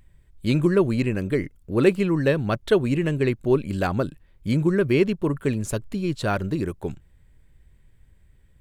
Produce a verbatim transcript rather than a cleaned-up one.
இங்குள்ள உயிரினங்கள் உலகிலுள்ள மற்ற உயிரினங்களைப் போல் இல்லாமல் இங்குள்ள வேதிப்பொருட்களின் சக்தியைச் சார்ந்து இருக்கும்.